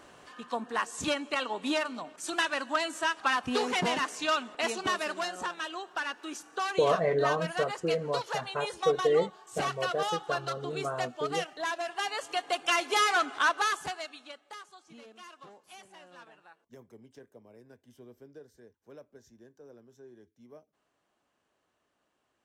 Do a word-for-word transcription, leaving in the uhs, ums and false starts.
y complaciente al gobierno. Es una vergüenza para Tiempo. tu generación. Tiempo, es una vergüenza, señora. Malú, para tu historia. La verdad es que tu feminismo, Malú, se acabó cuando tuviste poder. La verdad es que te callaron a base de billetazos y de cargos. Esa es la verdad. Y aunque Michel Camarena quiso defenderse, fue la presidenta de la mesa directiva